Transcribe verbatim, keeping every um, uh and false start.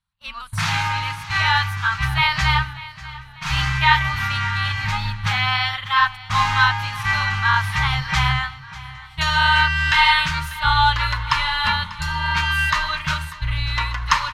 Emot Spjötsmanscellen. Vinkar och fick inviter att komma till skumma ställen. Köpmän, salubjöd, dosor och sprutor.